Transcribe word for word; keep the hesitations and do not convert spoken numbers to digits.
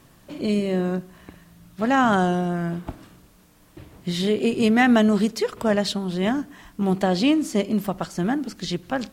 Et euh, voilà. Euh, j'ai, et même ma nourriture, quoi, elle a changé. Hein. Mon tagine, c'est une fois par semaine parce que j'ai pas le